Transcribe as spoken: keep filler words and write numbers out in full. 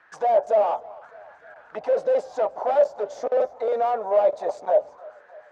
that uh, because they suppress the truth in unrighteousness.